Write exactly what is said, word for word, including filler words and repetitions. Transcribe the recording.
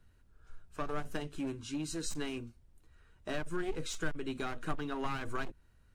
Father, I thank you in Jesus' name. Every extremity, God, coming alive right